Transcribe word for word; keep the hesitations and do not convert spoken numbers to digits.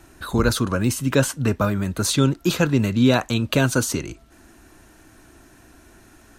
Mejoras urbanísticas de pavimentación y jardinería en Kansas City.